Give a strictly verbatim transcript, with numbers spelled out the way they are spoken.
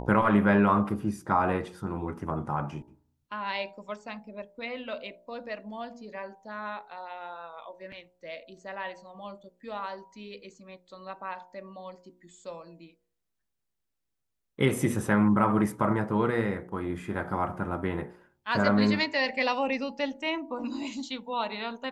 però a livello anche fiscale ci sono molti vantaggi. Ah, ecco, forse anche per quello e poi per molti in realtà eh, ovviamente i salari sono molto più alti e si mettono da parte molti più soldi. E sì, se sei un bravo risparmiatore puoi riuscire a cavartela bene. Ah, Chiaramente. semplicemente perché lavori tutto il tempo e non esci fuori, in realtà